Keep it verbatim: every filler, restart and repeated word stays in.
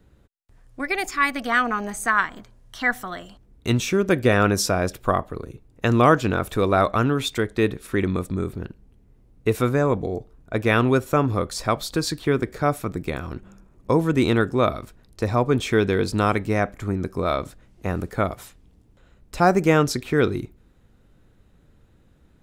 We're going to tie the gown on the side, carefully. Ensure the gown is sized properly and large enough to allow unrestricted freedom of movement. If available, a gown with thumb hooks helps to secure the cuff of the gown over the inner glove to help ensure there is not a gap between the glove and the cuff. Tie the gown securely.